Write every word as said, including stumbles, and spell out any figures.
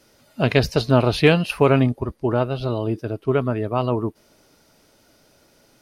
Aquestes narracions foren incorporades a la literatura medieval europea.